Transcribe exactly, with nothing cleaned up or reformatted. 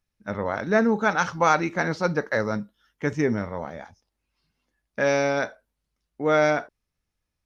الروايات، لأنه كان أخباري، كان يصدق أيضا كثير من الروايات. أه و